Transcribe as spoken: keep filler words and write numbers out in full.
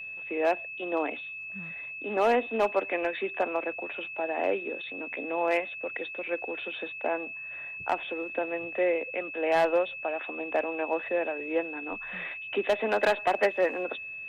sociedad y no es. Y no es no porque no existan los recursos para ello, sino que no es porque estos recursos están absolutamente empleados para fomentar un negocio de la vivienda, ¿no? Quizás en otras partes, en otras